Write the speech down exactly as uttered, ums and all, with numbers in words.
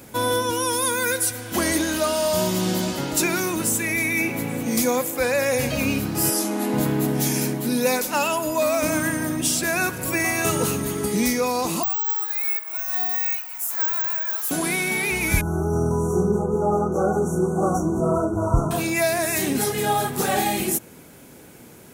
We long to see your face. Let our worship fill your holy place as we yeah.